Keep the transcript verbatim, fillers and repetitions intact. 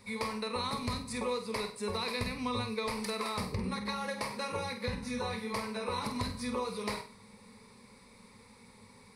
వండరా మంచి రోజులు వచ్చేదాకా నిమ్మలంగా ఉండరా ఉన్న కాడి ఉండరా గంజి దాగి వండరా మంచి రోజులు